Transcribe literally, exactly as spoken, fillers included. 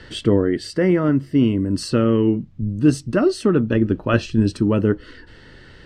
story stay on theme. And so this does sort of beg the question as to whether